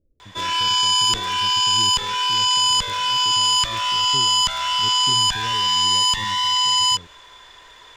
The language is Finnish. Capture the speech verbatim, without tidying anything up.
vielä isompi se Houston jostain rotin, että sellaista juttuja tulee, mutta kyllähän se jälleen niille ennen kaikkea se